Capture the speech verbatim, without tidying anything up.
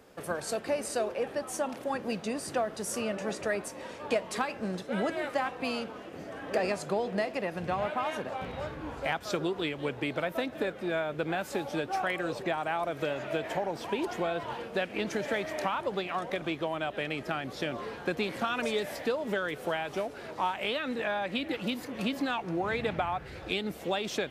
Reverse. Okay, so if at some point we do start to see interest rates get tightened, wouldn't that be, I guess, gold negative and dollar positive? Absolutely it would be, but I think that uh, the message that traders got out of the, the total speech was that interest rates probably aren't going to be going up anytime soon, that the economy is still very fragile, uh, and uh, he, he's, he's not worried about inflation.